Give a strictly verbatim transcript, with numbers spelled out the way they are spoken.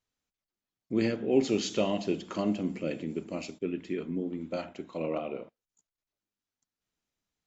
We have also started contemplating the possibility of moving back to Colorado.